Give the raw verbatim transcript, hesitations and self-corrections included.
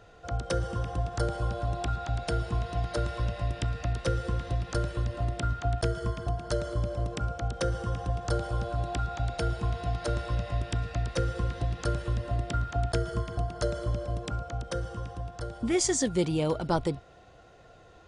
This is a video about the